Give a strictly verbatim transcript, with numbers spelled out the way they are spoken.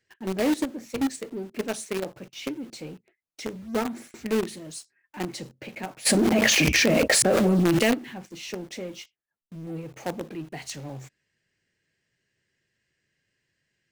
And those are the things that will give us the opportunity to rough losers and to pick up some extra tricks. But when we don't have the shortage, we're probably better off.